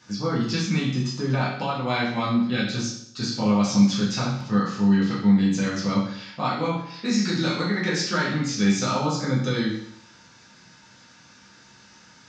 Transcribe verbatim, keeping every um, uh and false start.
as well. You just needed to do that. By the way, everyone, yeah, just just follow us on Twitter for, for all your football needs there as well. Right, well, this is good. Look, we're going to get straight into this. So I was going to do